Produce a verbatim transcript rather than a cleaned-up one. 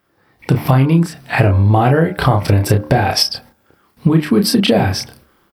The findings had a moderate confidence at best, which would suggest